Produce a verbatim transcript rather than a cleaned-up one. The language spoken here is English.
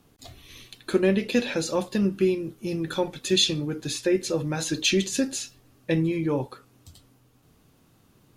Connecticut has often been in competition with the states of Massachusetts and New York.